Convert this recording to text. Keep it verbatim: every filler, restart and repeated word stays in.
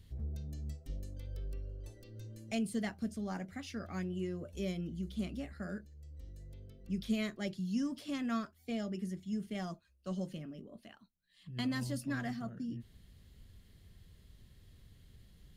And so that puts a lot of pressure on you in you can't get hurt. You can't, like, you cannot fail, because if you fail, the whole family will fail. No, and that's just not a healthy...